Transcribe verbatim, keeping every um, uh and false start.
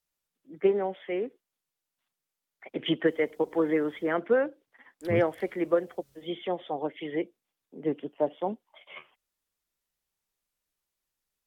dénoncer et puis peut-être proposer aussi un peu. Mais oui. on sait que les bonnes propositions sont refusées de toute façon.